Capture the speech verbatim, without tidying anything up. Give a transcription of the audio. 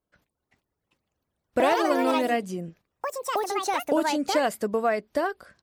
Правило номер один. Очень часто, Очень часто, бывает, Очень так? часто бывает так,